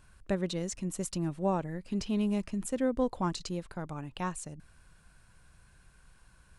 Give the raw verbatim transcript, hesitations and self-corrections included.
beverages consisting of water containing a considerable quantity of carbonic acid.